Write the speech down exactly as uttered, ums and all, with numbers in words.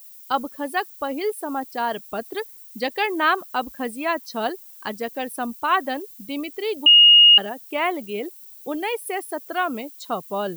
अबखज़क पहिल समाचार पत्र, जकर नाम अबखज़िया छल आ जकर सम्पादन दिमित्री गुलियार द्वारा कयल गेल, उन्नैस सए सत्रह मे छपल।